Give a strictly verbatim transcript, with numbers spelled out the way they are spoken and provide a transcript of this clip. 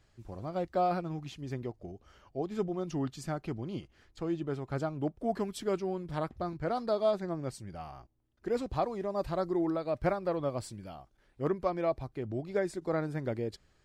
보러 나갈까 하는 호기심이 생겼고 어디서 보면 좋을지 생각해보니 저희 집에서 가장 높고 경치가 좋은 다락방 베란다가 생각났습니다. 그래서 바로 일어나 다락으로 올라가 베란다로 나갔습니다. 여름밤이라 밖에 모기가 있을 거라는 생각에